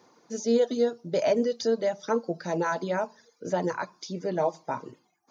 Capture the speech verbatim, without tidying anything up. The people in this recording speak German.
Serie beendete der Franko-Kanadier seine aktive Laufbahn.